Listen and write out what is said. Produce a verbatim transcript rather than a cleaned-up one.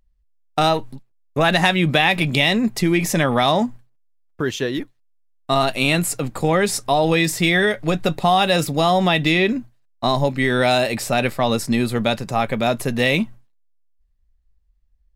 Uh, glad to have you back again, two weeks in a row. Appreciate you. Uh, Ants, of course, always here with the pod as well, my dude. I uh, hope you're uh, excited for all this news we're about to talk about today.